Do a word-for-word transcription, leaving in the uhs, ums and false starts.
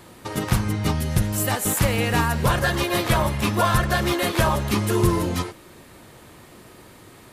Stasera guardami negli occhi, guardami negli occhi tu.